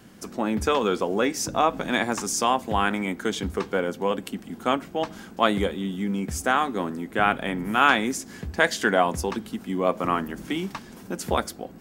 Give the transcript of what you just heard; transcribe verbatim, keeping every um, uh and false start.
It's a plain toe. There's a lace up, and it has a soft lining and cushioned footbed as well to keep you comfortable while you got your unique style going. You got a nice textured outsole to keep you up and on your feet. It's flexible.